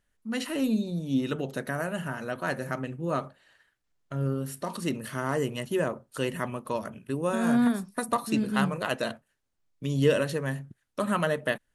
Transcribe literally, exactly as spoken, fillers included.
ไม่ใช่ระบบจัดการร้านอาหารแล้วก็อาจจะทำเป็นพวกเอ่อสต็อกสินค้าอย่างเงี้ยที่แบบเคยทำมาก่อนหรือว่าอ่าถ้าถ้าสต็อกสินค้าอืมอืมมันก็อาจจะมีเยอะแล้วใช่ไหมต้องทำอะไรแปลก